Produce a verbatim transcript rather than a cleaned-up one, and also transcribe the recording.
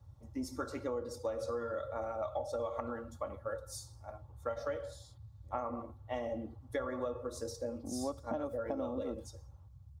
These particular displays are uh, also one hundred twenty hertz uh, refresh rate um, and very low persistence. What kind uh, of very low latency.